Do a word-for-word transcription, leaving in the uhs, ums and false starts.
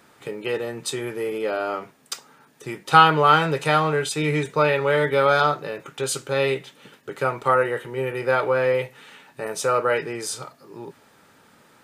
can get into the uh, the timeline, the calendar, see who's playing where, go out and participate, become part of your community that way, and celebrate these